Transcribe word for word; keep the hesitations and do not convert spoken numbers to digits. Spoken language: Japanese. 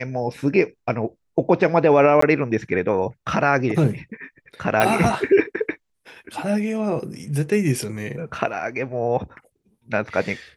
もうすげえ、あの、お子ちゃまで笑われるんですけれど、唐揚げですはい。ね。唐揚げ。ああ、唐揚げは絶対いいですよね。唐揚げも、なんですかね。